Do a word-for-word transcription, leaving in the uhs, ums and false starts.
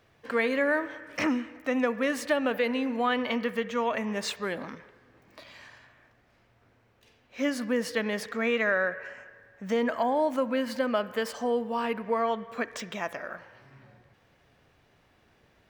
greater than the wisdom of any one individual in this room. His wisdom is greater than all the wisdom of this whole wide world put together.